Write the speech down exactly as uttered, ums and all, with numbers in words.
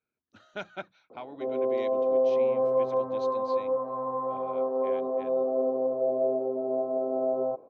How are we going to be able to achieve physical distancing uh, and and